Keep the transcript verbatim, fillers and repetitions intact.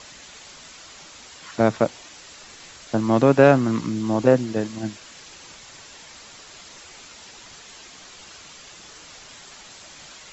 ف- ف- فالموضوع ده من من المواضيع المهمة.